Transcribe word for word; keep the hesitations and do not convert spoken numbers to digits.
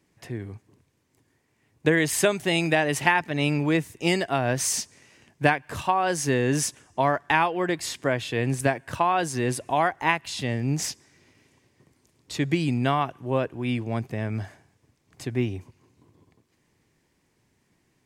too. There is something that is happening within us that causes our outward expressions, that causes our actions to be not what we want them to be.